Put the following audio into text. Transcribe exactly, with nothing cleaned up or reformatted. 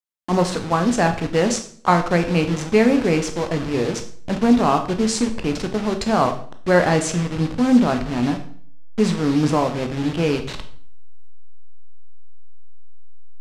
Almost at once after this, Arkwright made his very graceful adieus and went off with his suitcase to the hotel, where, as he had informed Aunt Hannah, his room was already engaged.